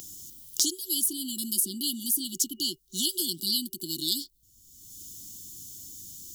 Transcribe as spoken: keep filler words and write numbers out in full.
சின்ன வயசுல நடந்த சண்டையை மனசுல வச்சுக்கிட்டு ஏங்க என் கல்யாணத்துக்கு வரல?